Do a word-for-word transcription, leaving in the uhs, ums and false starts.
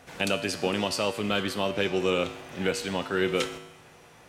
end up disappointing myself and maybe some other people that are invested in my career. But